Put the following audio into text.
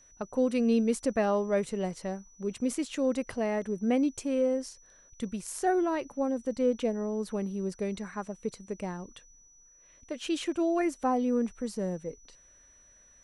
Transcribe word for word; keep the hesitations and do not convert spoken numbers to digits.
Accordingly, Mister Bell wrote a letter, which Missus Shaw declared with many tears to be so like one of the dear generals when he was going to have a fit of the gout, that she should always value and preserve it.